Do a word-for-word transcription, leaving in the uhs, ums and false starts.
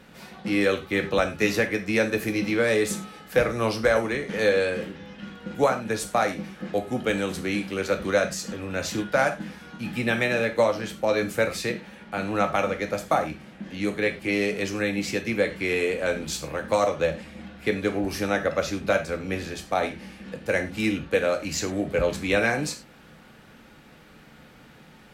I el que planteja aquest dia, en definitiva, és fer-nos veure eh, quant d'espai ocupen els vehicles aturats en una ciutat i quina mena de coses poden fer-se en una part d'aquest espai. Jo crec que és una iniciativa que ens recorda que hem d'evolucionar cap a ciutats amb més espai tranquil i segur per als vianants.